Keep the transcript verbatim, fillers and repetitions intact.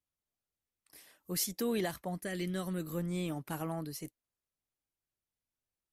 Aussitôt il arpenta l'énorme grenier en parlant de ses